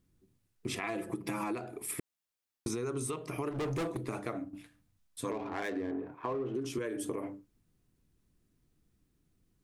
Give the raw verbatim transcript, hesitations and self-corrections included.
مش عارف كنت هلا في زي ده بالظبط، حوار الباب ده كنت هكمل بصراحه عادي يعني، حاول ما اشغلش بالي بصراحه.